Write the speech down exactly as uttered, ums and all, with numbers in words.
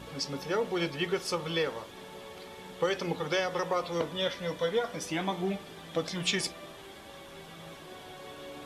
материал будет двигаться влево. Поэтому, когда я обрабатываю внешнюю поверхность, я могу подключить